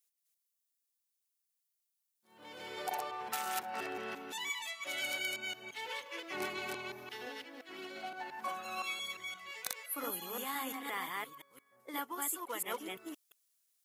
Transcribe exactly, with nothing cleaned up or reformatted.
Freudiae Radio, la voz psicoanalítica